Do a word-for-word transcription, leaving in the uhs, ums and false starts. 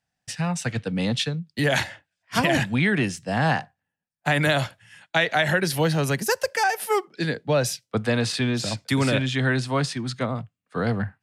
His house, like at the mansion? Yeah. How yeah. weird is that? I know. I, I heard his voice. I was like, is that the guy from... And it was. But then as soon as, so, as, soon as you heard his voice, he was gone forever.